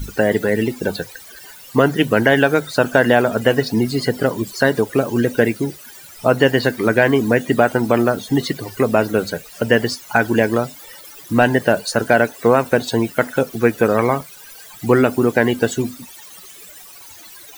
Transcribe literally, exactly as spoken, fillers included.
तयारी भइरहेको रहेछ। मन्त्री भण्डारी लगायत सरकार ल्याला अध्यादेश निजी क्षेत्र उत्साहित होक्ला उल्लेख गरेको अध्यादेशक लगानी मैत्री वातावरण बन्ला सुनिश्चित होक्ला बाजल रहेछ। अध्यादेश आगु ल्याग्ला मान्यता सरकारक प्रभावकारीसँग कटक उपयुक्त रहला बोल्ला कुरोकानी तसु